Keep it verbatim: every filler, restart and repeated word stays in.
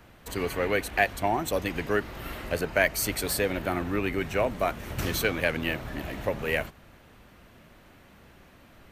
Two or three weeks at times. I think the group as a back six or seven have done a really good job, but you certainly haven't, you know, probably out.